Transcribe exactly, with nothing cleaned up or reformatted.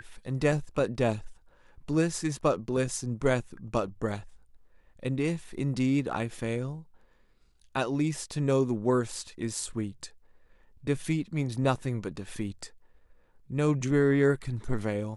and death but death, bliss is but bliss, and breath but breath. And if, indeed, I fail, at least to know the worst is sweet. Defeat means nothing but defeat. No drearier can prevail.